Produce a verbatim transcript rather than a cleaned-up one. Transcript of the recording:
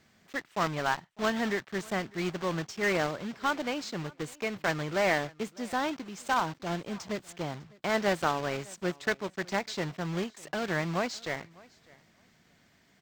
Comfort Formula, one hundred percent breathable material in combination with the skin-friendly layer, is designed to be soft on intimate skin. And as always, with triple protection from leaks, odor, and moisture.